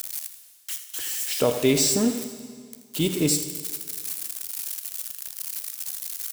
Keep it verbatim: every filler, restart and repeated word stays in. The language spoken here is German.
Stattdessen geht es